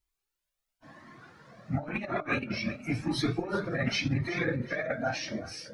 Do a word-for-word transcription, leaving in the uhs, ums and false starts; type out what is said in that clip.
Morì a Parigi e fu sepolto nel cimitero di Père Lachaise.